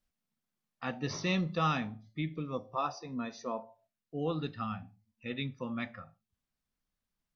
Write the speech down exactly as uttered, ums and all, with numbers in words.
At the same time, people were passing my shop all the time, heading for Mecca.